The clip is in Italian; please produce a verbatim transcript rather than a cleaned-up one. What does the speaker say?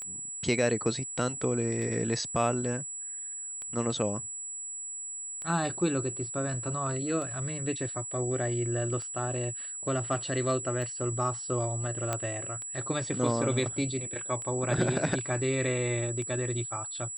piegare così tanto le, le spalle, non lo so. Ah, è quello che ti spaventa, no? Io, a me invece fa paura il- lo stare con la faccia rivolta verso il basso a un metro da terra. È come se No, fossero no. vertigini perché ho paura di, di cadere, di cadere di faccia.